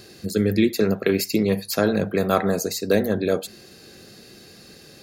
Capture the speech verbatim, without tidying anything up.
незамедлительно провести неофициальное пленарное заседание для обсуждения